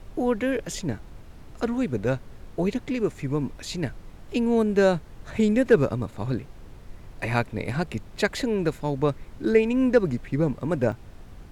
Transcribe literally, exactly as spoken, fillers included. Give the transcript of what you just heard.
Order ꯑꯁꯤꯅ ꯑꯔꯣꯏꯕꯗ ꯑꯣꯏꯔꯛꯂꯤꯕ ꯐꯤꯚꯝ ꯑꯁꯤꯅ ꯑꯩꯉꯣꯟꯗ ꯍꯩꯅꯗꯕ ꯑꯃ ꯐꯥꯎꯍꯜꯂꯤ꯫ ꯑꯩꯍꯥꯛꯅ ꯑꯩꯍꯥꯛꯀꯤ ꯆꯥꯛꯁꯪꯗ ꯐꯥꯎꯕ ꯂꯩꯅꯤꯡꯗꯕꯒꯤ ꯐꯤꯚꯝ ꯑꯃꯗ